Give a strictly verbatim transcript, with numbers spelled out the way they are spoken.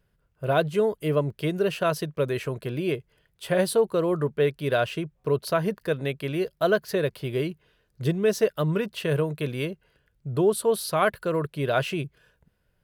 राज्यों एवं केंद्र शासित प्रदेशों के लिए छः सौ करोड़ रुपये की राशि प्रोत्साहित करने के लिए अलग से रखी गई, जिनमें से अमृत शहरों के लिए दो सौ साठ करोड़ की राशि